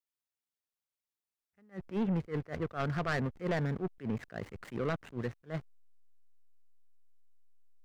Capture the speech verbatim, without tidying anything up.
Hän näytti ihmiseltä, joka on havainnut elämän uppiniskaiseksi jo lapsuudesta lähtien.